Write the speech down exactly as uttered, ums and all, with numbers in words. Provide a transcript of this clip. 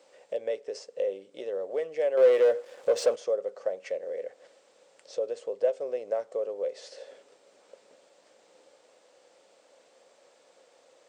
and make this a either a wind generator or some sort of a crank generator. So this will definitely not go to waste.